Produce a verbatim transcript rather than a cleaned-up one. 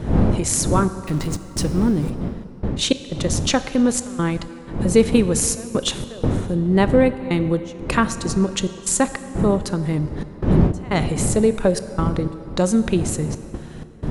his swank and his bit of money, she could just chuck him aside as if he was so much filth, and never again would she cast as much as a second thought on him and tear his silly postcard into a dozen pieces.